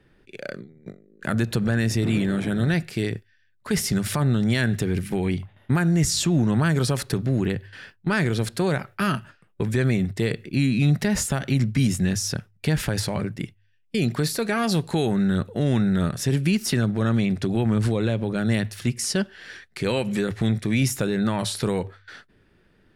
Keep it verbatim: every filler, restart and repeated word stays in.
ha detto bene Serino, cioè non è che questi non fanno niente per voi, ma nessuno, Microsoft pure. Microsoft ora ha ovviamente in testa il business che fa i soldi, in questo caso con un servizio in abbonamento come fu all'epoca Netflix, che ovvio dal punto di vista del nostro